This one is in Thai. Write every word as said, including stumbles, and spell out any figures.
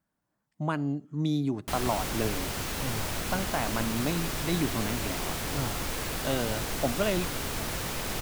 มันมีอยู่ตลอดเลยตั้งแต่มันไม่ได้อยู่ตรงนั้นอีกแล้วเออผมก็เลย